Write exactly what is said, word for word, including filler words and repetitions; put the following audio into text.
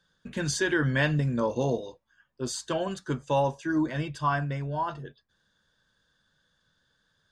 Consider mending the hole. The stones could fall through any time they wanted.